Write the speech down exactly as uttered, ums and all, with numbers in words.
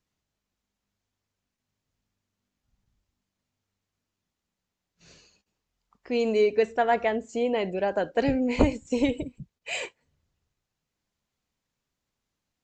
Quindi questa vacanzina è durata tre mesi.